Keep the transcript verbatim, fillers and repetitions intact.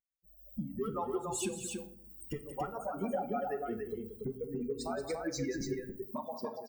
y de una oposición que nos van a salir a hablar de, de, de, de, de, de, ¿sabe qué, presidente? Vamos a hacer